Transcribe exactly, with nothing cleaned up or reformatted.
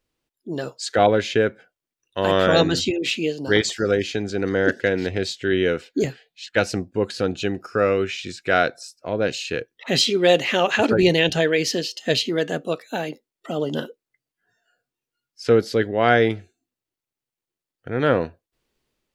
No. Scholarship on I promise you she is not. Race relations in America and the history of... Yeah. She's got some books on Jim Crow. She's got all that shit. Has she read How How to like, Be an Anti-Racist? Has she read that book? I probably not. So it's like, why... I don't know.